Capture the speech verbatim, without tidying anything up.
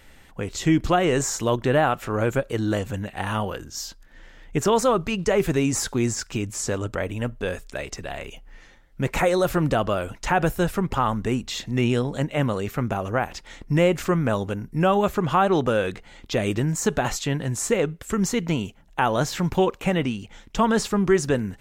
where two players slogged it out for over eleven hours. It's also a big day for these Squiz kids celebrating a birthday today. Michaela from Dubbo, Tabitha from Palm Beach, Neil and Emily from Ballarat, Ned from Melbourne, Noah from Heidelberg, Jaden, Sebastian and Seb from Sydney, Alice from Port Kennedy, Thomas from Brisbane,